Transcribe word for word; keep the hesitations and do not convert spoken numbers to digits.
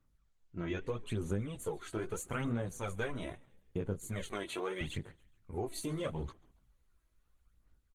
Но я тотчас заметил, что это странное создание, этот смешной человечек, вовсе не был.